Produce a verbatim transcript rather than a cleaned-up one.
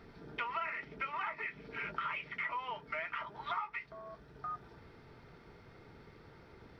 The lettuce, the lettuce! Ice cold, man. I love it.